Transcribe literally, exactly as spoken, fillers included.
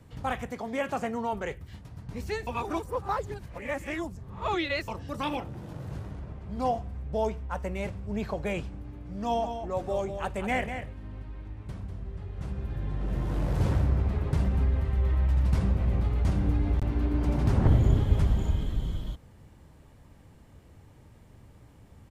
para que te conviertas en un hombre. ¿Es eso? Por favor. No voy a tener un hijo gay. No, no lo voy, voy a, tener. a tener.